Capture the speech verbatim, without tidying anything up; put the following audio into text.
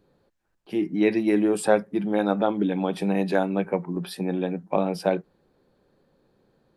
Ki yeri geliyor sert girmeyen adam bile maçın heyecanına kapılıp sinirlenip falan sert